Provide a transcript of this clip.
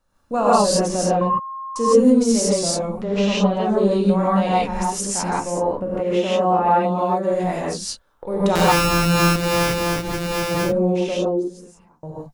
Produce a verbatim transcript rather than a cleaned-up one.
Well, said Seven, didn't we say so? They shall never lead nor night past this castle, but they shall lie and nod their heads, or die, and we shall lose this castle.